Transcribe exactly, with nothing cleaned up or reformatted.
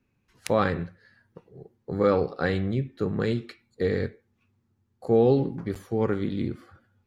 Fine. Well, I need to make a call before we leave.